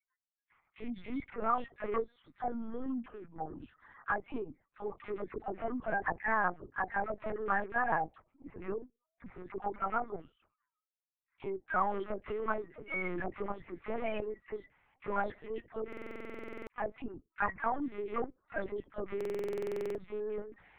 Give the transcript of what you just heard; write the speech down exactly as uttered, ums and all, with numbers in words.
Existe, nós preços são muito bons. Assim, porque você comprando para atacado, acaba sendo mais barato, entendeu? Se você comprar na bolsa. Então, eu já tenho mais, é, já tenho mais referências, eu acho que eles podem, assim, pagar um dia para eles poderem